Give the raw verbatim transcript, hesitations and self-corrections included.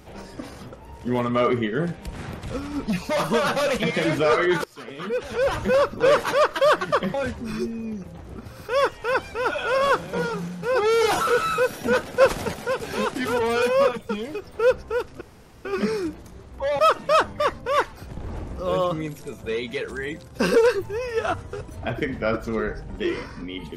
You want him out here? You want him out here? Is that what you're saying? You want him out here? Which means because they get raped? Yeah. I think that's where they need to